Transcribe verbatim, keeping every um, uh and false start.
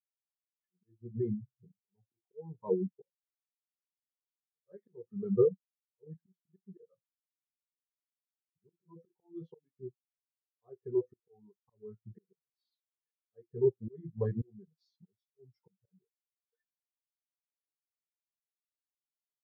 It would mean that not the cornhole was. I cannot remember how it used to be together. You cannot recall this or because I cannot recall our togetherness. I cannot wave my loneliness, my staunch companion.